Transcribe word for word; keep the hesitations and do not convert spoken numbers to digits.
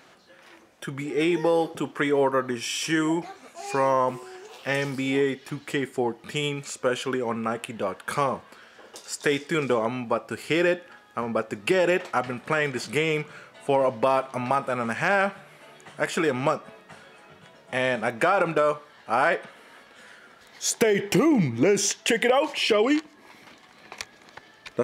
to be able to pre-order this shoe from N B A two K fourteen, especially on Nike dot com. Stay tuned though, I'm about to hit it. I'm about to get it. I've been playing this game for about a month and a half. Actually a month. And I got them though. Alright. Stay tuned. Let's check it out, shall we?